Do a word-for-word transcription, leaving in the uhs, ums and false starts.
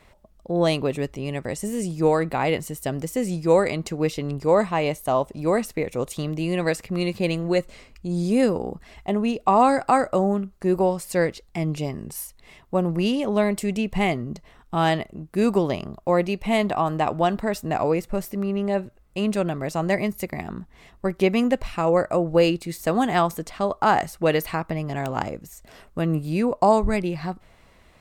language with the universe. This is your guidance system. This is your intuition, your highest self, your spiritual team, the universe communicating with you. And we are our own Google search engines. When we learn to depend on Googling or depend on that one person that always posts the meaning of angel numbers on their Instagram, we're giving the power away to someone else to tell us what is happening in our lives when you already have